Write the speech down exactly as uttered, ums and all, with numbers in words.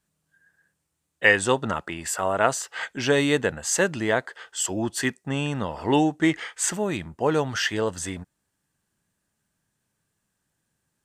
Ezop napísal raz, že jeden sedliak, súcitný, no hlúpy, svojim poľom šiel v zime.